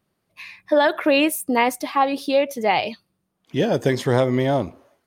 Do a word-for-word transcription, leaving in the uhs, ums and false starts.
Hello, Chris. Nice to have you here today. Yeah, thanks for having me on.